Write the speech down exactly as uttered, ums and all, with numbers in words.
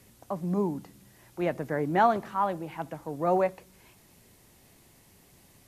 of mood. We have the very melancholy, we have the heroic.